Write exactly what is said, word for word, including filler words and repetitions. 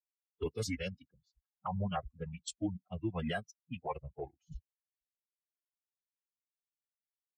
totes idèntiques, amb un arc de mig punt adovellat i guardapols.